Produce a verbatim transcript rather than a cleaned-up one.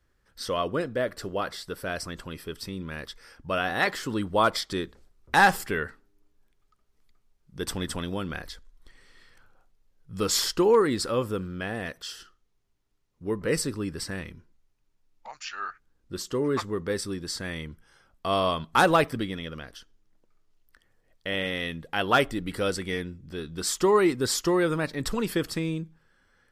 So I went back to watch the Fastlane twenty fifteen match, but I actually watched it after the twenty twenty-one match. The stories of the match were basically the same. I'm sure. The stories were basically the same. Um, I liked the beginning of the match. And I liked it because, again, the, the story the story of the match in twenty fifteen,